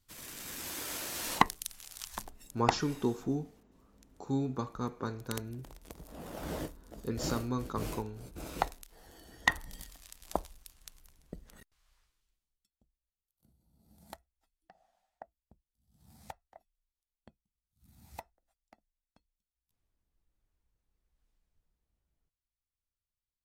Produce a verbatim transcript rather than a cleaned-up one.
mushroom tofu, kuih bakar pandan, and sambal kangkong.